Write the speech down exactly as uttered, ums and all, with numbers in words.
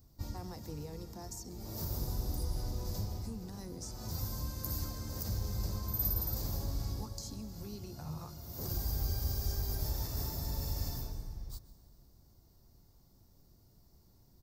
I might be the only person. Who knows what you really are.